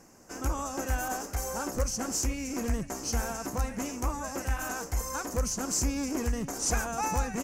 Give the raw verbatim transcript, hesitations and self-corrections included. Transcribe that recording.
نورا هم پر شمشیرنی شب پای بیمارا هم پر شمشیرنی شب پای